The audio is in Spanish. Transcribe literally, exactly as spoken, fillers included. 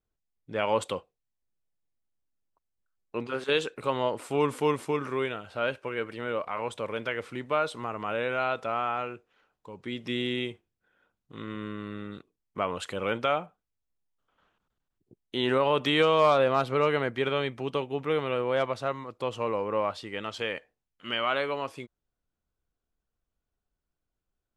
de agosto. Entonces es como full, full, full ruina, ¿sabes? Porque primero, agosto, renta que flipas, Marmarela, tal, Copiti, mm, vamos, que renta. Y luego, tío, además, bro, que me pierdo mi puto cumple, que me lo voy a pasar todo solo, bro. Así que no sé, me vale como cinco.